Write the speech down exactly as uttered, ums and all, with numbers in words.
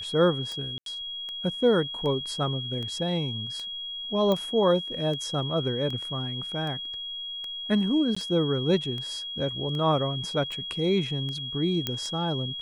services. A third quotes some of their sayings, while a fourth adds some other edifying fact. And who is the religious that will not on such occasions breathe a silent